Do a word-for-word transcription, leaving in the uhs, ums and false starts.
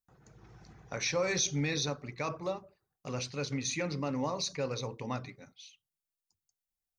Això és més aplicable a les transmissions manuals que a les automàtiques.